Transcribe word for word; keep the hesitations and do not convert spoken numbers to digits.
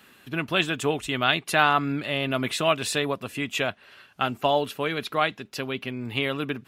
It's been a pleasure to talk to you, mate, um, and I'm excited to see what the future unfolds for you. It's great that uh, we can hear a little bit